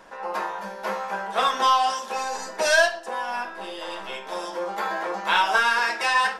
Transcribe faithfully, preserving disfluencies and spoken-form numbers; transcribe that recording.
Come on, Super Top, here you go. All I got